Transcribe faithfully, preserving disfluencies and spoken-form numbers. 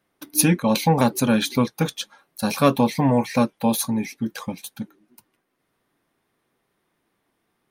Утсыг олон газар ажилуулдаг ч залгаад улам уурлаад дуусах нь элбэг тохиолддог.